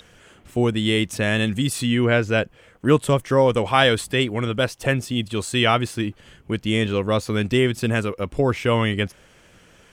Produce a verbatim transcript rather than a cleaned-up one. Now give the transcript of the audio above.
for the A ten. And V C U has that real tough draw with Ohio State, one of the best ten seeds you'll see, obviously, with D'Angelo Russell. And Davidson has a, a poor showing against